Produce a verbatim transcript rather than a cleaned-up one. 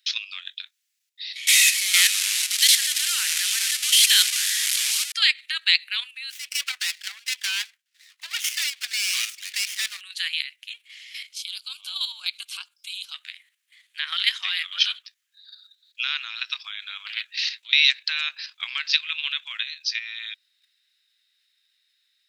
সুন্দর এটা। বন্ধুদের সাথে ধরো আড্ডা মারতে বসলাম, তখন তো একটা ব্যাকগ্রাউন্ড মিউজিকে বা ব্যাকগ্রাউন্ডে গান অবশ্যই মানে সিচুয়েশন অনুযায়ী আর কি, সেরকম তো একটা থাকতেই হবে, না হলে হয় বলো? না না হলে তো হয় না। মানে ওই একটা আমার যেগুলো মনে পড়ে যে